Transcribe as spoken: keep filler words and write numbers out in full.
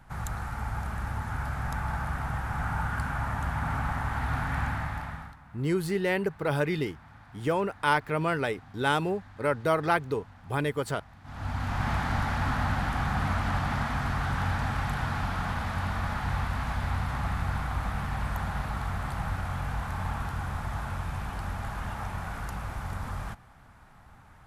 New Zealand प्रहरीले यौन आक्रमणलाई लामो र डरलाग्दो भनेको छ।